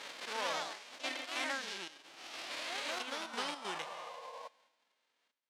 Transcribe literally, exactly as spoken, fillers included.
control, and energy. Mood.